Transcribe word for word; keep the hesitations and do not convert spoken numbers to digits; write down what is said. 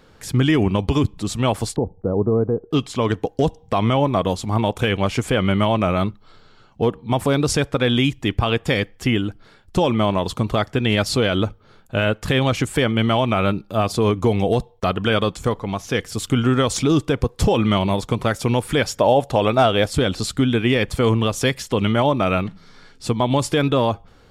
sex miljoner brutto som jag har förstått det. Och då är det utslaget på åtta månader som han har trehundratjugofem i månaden. Och man får ändå sätta det lite i paritet till tolv månaders kontrakten i S H L. Eh, trehundratjugofem i månaden, alltså gånger åtta, det blir då två komma sex. Så skulle du då sluta på tolv månaders kontrakt som de flesta avtalen är i S H L, så skulle det ge tvåhundrasexton i månaden. Så man måste ändå